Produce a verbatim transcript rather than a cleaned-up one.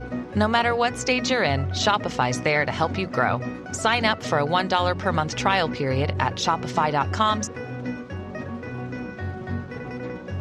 No matter what stage you're in, Shopify's there to help you grow. Sign up for a one dollar per month trial period at shopify dot com